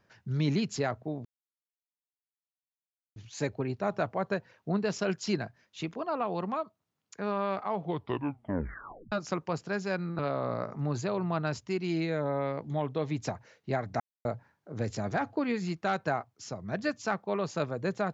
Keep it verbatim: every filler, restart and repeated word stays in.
miliția, cu securitatea, poate unde să-l țină. Și până la urmă uh, au hotărât să-l păstreze în uh, Muzeul Mănăstirii uh, Moldovița. Iar dacă veți avea curiozitatea să mergeți acolo să vedeți